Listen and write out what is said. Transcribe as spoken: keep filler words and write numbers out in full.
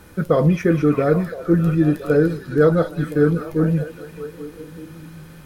Par Michel Dodane, Olivier Destrez, Bernard Tiphaine, Olivier